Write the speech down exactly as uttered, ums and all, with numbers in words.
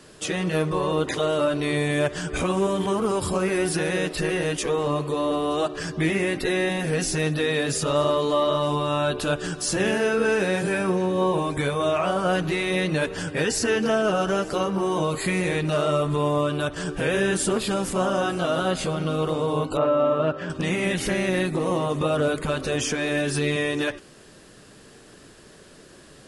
بطلاني حضور خيزتي جوجو بيته سدي صلوات سويه وقوعدين اسدار قبوخنا بون هسو شفانا شنروكا نيفيقو بركة شويزين